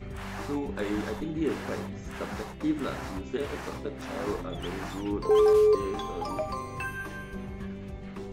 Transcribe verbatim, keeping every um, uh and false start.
So I, I think this is quite subjective lah. You say the child are very good, they, uh,